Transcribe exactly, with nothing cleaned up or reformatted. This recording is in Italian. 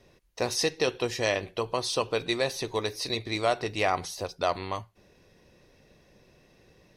Tra sette e ottocento passò per diverse collezioni private di Amsterdam.